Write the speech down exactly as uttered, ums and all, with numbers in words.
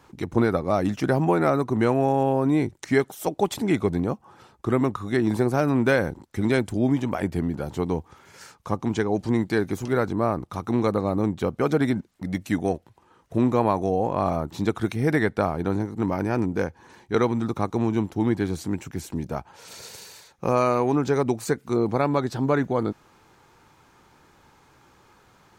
이렇게 보내다가 일주일에 한 번이라도 그 명언이 귀에 쏙 꽂히는 게 있거든요. 그러면 그게 인생 사는데 굉장히 도움이 좀 많이 됩니다. 저도 가끔 제가 오프닝 때 이렇게 소개를 하지만 가끔 가다가는 진짜 뼈저리게 느끼고 공감하고 아 진짜 그렇게 해야 되겠다 이런 생각들 많이 하는데 여러분들도 가끔은 좀 도움이 되셨으면 좋겠습니다. 아, 오늘 제가 녹색 그 바람막이 잠바를 입고 왔는데